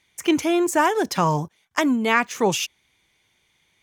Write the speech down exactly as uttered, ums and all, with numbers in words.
contain xylitol, a natural sh-